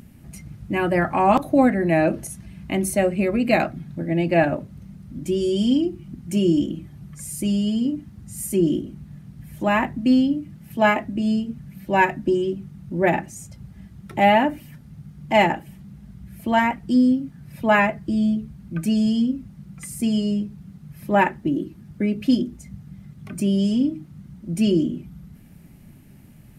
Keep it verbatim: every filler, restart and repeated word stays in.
Now they're all quarter notes, and so here we go. We're going to go D, D, C, C, flat B, flat B, flat B, rest. F, F, flat E, flat E, D, C, flat B. Repeat. D, D,